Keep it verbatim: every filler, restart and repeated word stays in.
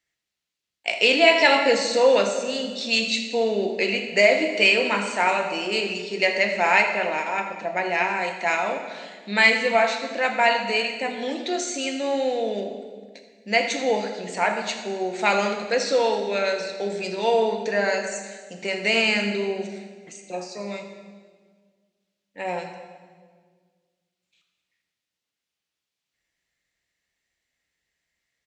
É, ele é aquela pessoa, assim, que, tipo, ele deve ter uma sala dele, que ele até vai pra lá pra trabalhar e tal, mas eu acho que o trabalho dele tá muito assim no networking, sabe? Tipo, falando com pessoas, ouvindo outras, entendendo as situações. É.